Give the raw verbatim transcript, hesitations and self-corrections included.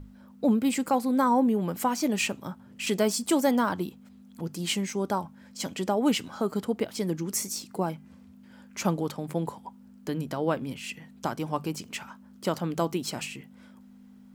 我们必须告诉娜奥米我们发现了什么，史黛西就在那里。我低声说道，想知道为什么赫克托表现得如此奇怪。穿过通风口，等你到外面时，打电话给警察，叫他们到地下室。